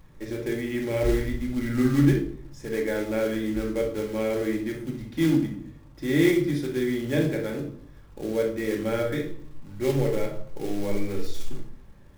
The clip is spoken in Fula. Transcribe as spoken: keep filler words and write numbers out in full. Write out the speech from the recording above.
e so tawi maaroji ɗi ɓuri lollude Sénégal naaɓe ina mbadda maaroye deffuji kewɗi teegti so tawi ñanka tan o wadde maafe domoɗa o walla su